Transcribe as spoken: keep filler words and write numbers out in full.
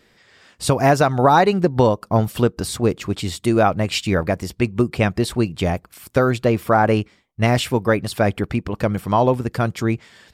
So as I'm writing the book on Flip the Switch, which is due out next year, I've got this big boot camp this week, Jack, Thursday, Friday, Nashville Greatness Factory. People are coming from all over the country.